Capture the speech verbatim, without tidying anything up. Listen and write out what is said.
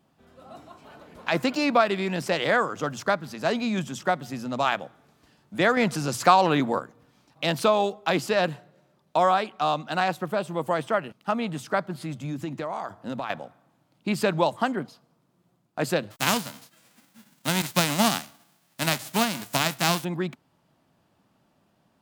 I think he might have even said errors or discrepancies. I think he used discrepancies in the Bible. Variance is a scholarly word. And so I said, all right, um, and I asked Professor before I started, how many discrepancies do you think there are in the Bible? He said, well, hundreds. I said, thousands. Let me explain why. And I explained five thousand Greek